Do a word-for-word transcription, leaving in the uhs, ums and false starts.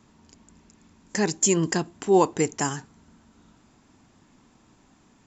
картинка попита